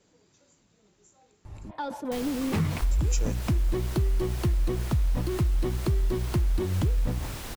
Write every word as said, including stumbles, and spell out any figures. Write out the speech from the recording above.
Включай.